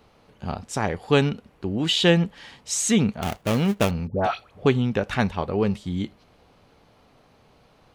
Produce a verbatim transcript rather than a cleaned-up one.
啊、再婚、独身、性啊等等的婚姻的探讨的问题。